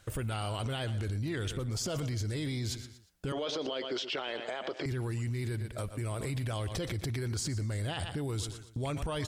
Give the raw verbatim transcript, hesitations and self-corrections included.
for now. I mean, I haven't been in years, but in the seventies and eighties, there wasn't like this giant amphitheater where you needed a, you know, an eighty dollars ticket to get in to see the main act. It was one price